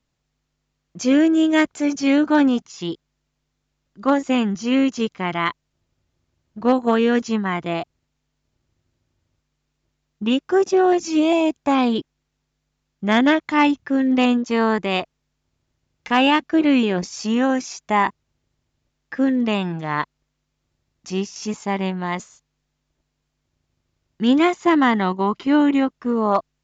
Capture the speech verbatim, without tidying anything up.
じゅうにがつじゅうごにちごぜんじゅうじからごごよじまで陸上自衛隊ななかい訓練場で火薬類を使用した訓練が実施されます。皆様のご協力を